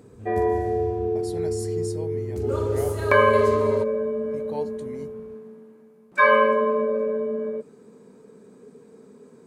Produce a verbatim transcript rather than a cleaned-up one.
As soon as he saw me above the crowd, he called to me.